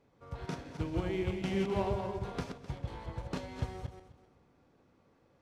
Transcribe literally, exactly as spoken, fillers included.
the way you are.